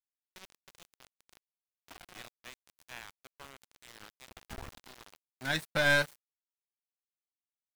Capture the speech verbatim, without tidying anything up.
Nice pass.